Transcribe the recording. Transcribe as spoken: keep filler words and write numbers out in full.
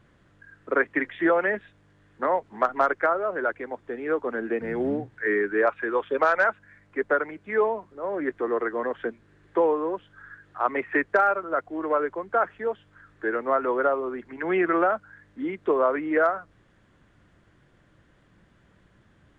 restricciones, ¿no?, más marcadas de las que hemos tenido con el D N U eh, de hace dos semanas, que permitió, ¿no?, y esto lo reconocen todos, amesetar la curva de contagios, pero no ha logrado disminuirla, y todavía